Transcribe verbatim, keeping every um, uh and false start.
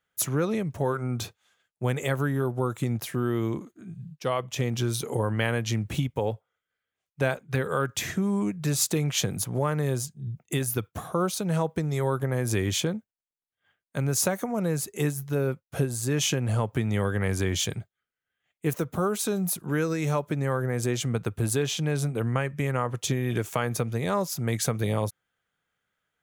It's really important whenever you're working through job changes or managing people that there are two distinctions. One is, is the person helping the organization? And the second one is, is the position helping the organization? If the person's really helping the organization, but the position isn't, there might be an opportunity to find something else and make something else.